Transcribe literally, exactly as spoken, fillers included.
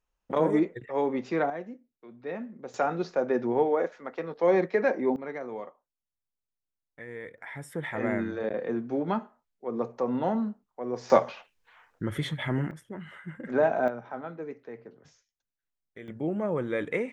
هو فهي بي هو بيطير عادي قدام، بس عنده استعداد وهو واقف في مكانه طاير كده يقوم راجع لورا. آه، حاسه ال- الحمام. البومة ولا الطنان ولا الصقر؟ مفيش الحمام اصلا. لا، الحمام ده بيتاكل بس. البومة ولا الايه؟